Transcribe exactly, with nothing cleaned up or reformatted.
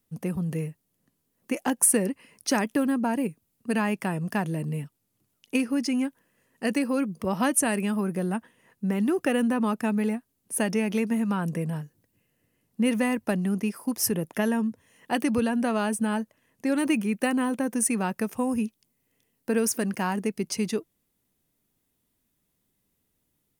ਤੇ ਹੁੰਦੇ ਆ ਅਤੇ ਅਕਸਰ ਝੱਟ ਉਹਨਾਂ ਬਾਰੇ ਰਾਏ ਕਾਇਮ ਕਰ ਲੈਂਦੇ ਹਾਂ। ਇਹੋ ਜਿਹੀਆਂ ਅਤੇ ਹੋਰ ਬਹੁਤ ਸਾਰੀਆਂ ਹੋਰ ਗੱਲਾਂ ਮੈਨੂੰ ਕਰਨ ਦਾ ਮੌਕਾ ਮਿਲਿਆ ਸਾਡੇ ਅਗਲੇ ਮਹਿਮਾਨ ਦੇ ਨਾਲ। ਨਿਰਵੈਰ ਪੰਨੂ ਦੀ ਖੂਬਸੂਰਤ ਕਲਮ ਅਤੇ ਬੁਲੰਦ ਆਵਾਜ਼ ਨਾਲ ਅਤੇ ਉਹਨਾਂ ਦੇ ਗੀਤਾਂ ਨਾਲ ਤਾਂ ਤੁਸੀਂ ਵਾਕਿਫ ਹੋ ਹੀ, ਪਰ ਉਸ ਫਨਕਾਰ ਦੇ ਪਿੱਛੇ ਜੋ